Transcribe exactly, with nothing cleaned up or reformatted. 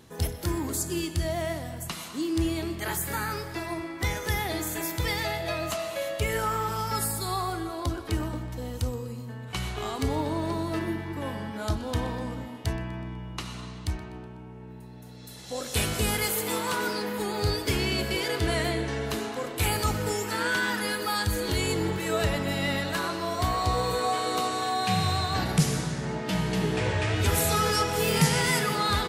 de tus ideas y mientras tanto te desesperas, yo solo yo te doy amor con amor. ¿Por qué quieres confundirme? ¿Por qué no jugar más limpio en el amor? Yo solo quiero amor.